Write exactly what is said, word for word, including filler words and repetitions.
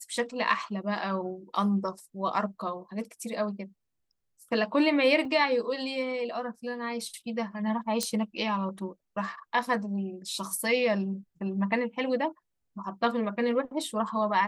بشكل احلى بقى وانضف وارقى وحاجات كتير قوي كده. فكل ما يرجع يقول لي إيه القرف اللي انا عايش فيه ده، انا راح اعيش هناك ايه على طول. راح اخد الشخصيه اللي في المكان الحلو ده وحطها في المكان الوحش، وراح هو بقى